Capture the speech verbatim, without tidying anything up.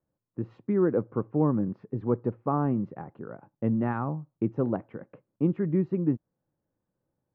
The spirit of performance is what defines Acura, and now it's electric. Introducing the